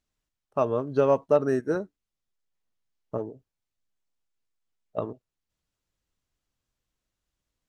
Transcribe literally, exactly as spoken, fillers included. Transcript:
Tamam. Cevaplar neydi? Tamam. Tamam.